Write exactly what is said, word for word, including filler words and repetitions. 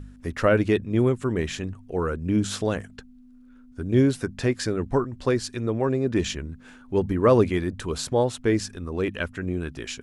They try to get new information or a new slant. The news that takes an important place in the morning edition will be relegated to a small space in the late afternoon edition.